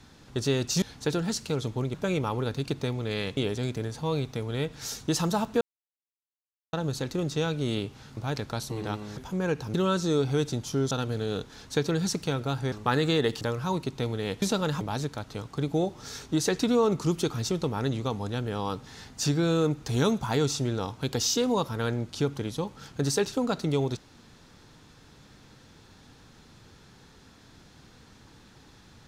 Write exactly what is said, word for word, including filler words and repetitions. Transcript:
이제 지주셀전 헬스케어를 좀 보는 게 병이 마무리가 됐기 때문에 예정이 되는 상황이기 때문에 이 삼 사 합병 라면 셀트리온 제약이 봐야 될 것 같습니다. 음. 판매를 담 히로나즈 해외 진출사라면은 셀트리온 헬스케어가 해외, 만약에 기량을 하고 있기 때문에 유사간에 맞을 것 같아요. 그리고 이 셀트리온 그룹주에 관심이 또 많은 이유가 뭐냐면 지금 대형 바이오 시밀러, 그러니까 씨엠오가 가능한 기업들이죠. 현재 셀트리온 같은 경우도